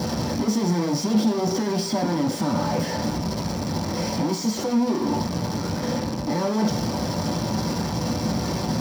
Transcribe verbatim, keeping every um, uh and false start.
This is an Ezekiel thirty-seven and five. And this is for you. And I want